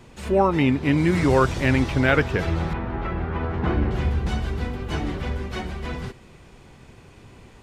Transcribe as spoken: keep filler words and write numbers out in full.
forming in New York and in Connecticut.